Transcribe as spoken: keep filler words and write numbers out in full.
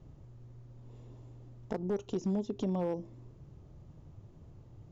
подборки из музыки мэвл